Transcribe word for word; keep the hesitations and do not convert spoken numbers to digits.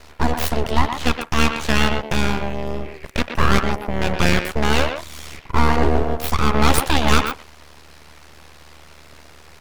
Und zum Glück habe ich dort schon ähm, Abgeordnetenmandat mehr und äh, möchte jetzt